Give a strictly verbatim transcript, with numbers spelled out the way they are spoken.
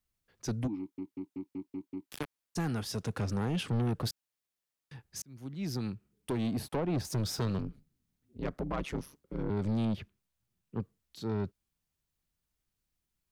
Це дуже сцена вся така, знаєш, воно якось символізм тої історії з цим сином. Я побачив е, в ній от, е,